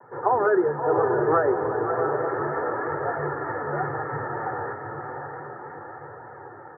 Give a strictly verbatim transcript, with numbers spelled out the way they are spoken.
Already it looks great.